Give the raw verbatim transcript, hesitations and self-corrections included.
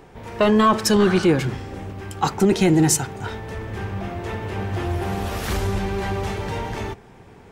Ben ne yaptığımı biliyorum. Aklını kendine sakla.